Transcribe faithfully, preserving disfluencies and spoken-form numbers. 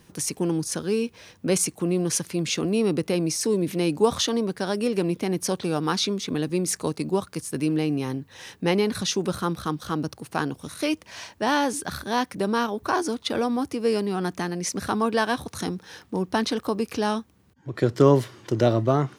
את הסיכון המוצרי, בסיכונים נוספים שונים, היבטי מיסוי, מבנה איגוח שונים, וכרגיל גם ניתן עצות ליועמ"שים שמלווים עסקאות איגוח כצדדים לעניין. מעניין, חשוב וחם חם חם בתקופה הנוכחית, ואז אחרי ההקדמה הארוכה הזאת, שלום מוטי ויוני יונתן, אני שמחה מאוד לארח אתכם באולפן של קובי קלר. בוקר טוב, תודה רבה.